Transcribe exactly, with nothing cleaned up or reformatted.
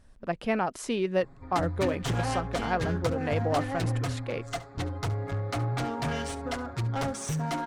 but I cannot see that our going to the sunken island would enable our friends to escape.